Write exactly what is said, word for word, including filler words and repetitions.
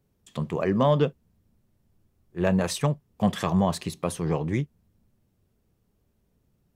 tantôt allemande, la nation, contrairement à ce qui se passe aujourd'hui,